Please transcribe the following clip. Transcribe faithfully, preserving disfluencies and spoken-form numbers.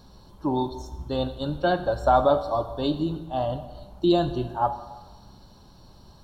Troops then entered the suburbs of Beijing and Tianjin up.